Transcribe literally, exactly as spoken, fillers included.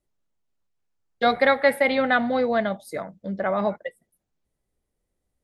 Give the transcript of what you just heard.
Yo creo que sería una muy buena opción, un trabajo presencial.